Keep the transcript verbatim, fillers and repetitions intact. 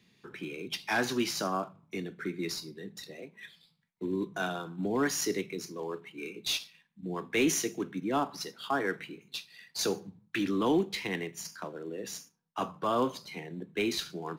pH, as we saw in a previous unit today. Uh, more acidic is lower pH. More basic would be the opposite, higher pH. So below ten, it's colorless. Above ten, the base form